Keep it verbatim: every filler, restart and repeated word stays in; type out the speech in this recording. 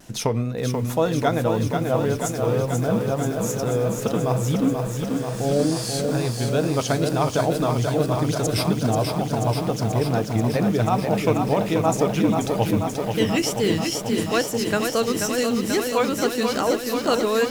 Jetzt schon im schon vollen schon Gange da unten. Wir haben jetzt, äh, Moment, wir haben jetzt äh, Viertel nach sieben. Nach sieben und äh, wir werden wahrscheinlich nach der Aufnahme hier, nachdem ich das geschnitten habe, noch ein paar Stunden zur Gegebenheit gehen. Denn wir haben auch schon Boardgame Master Jimmy getroffen. Richtig, richtig. Freut sich ganz doll. Und wir freuen uns natürlich auch super doll.